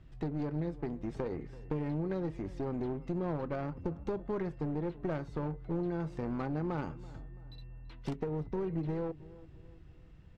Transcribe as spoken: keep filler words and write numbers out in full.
de viernes veintiséis, pero en una decisión de última hora se optó por extender el plazo una semana más. Si te gustó el video,